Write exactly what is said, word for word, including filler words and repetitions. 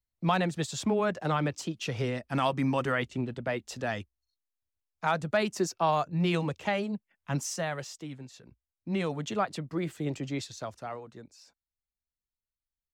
My name is Mister Smallwood and I'm a teacher here and I'll be moderating the debate today. Our debaters are Neil McCain and Sarah Stevenson. Neil, would you like to briefly introduce yourself to our audience?